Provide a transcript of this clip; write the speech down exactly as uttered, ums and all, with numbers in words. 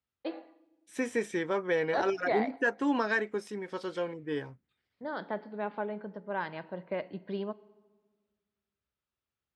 Sì, sì, sì, va bene. Allora Okay. inizia tu magari così mi faccio già un'idea. No, tanto dobbiamo farlo in contemporanea perché il primo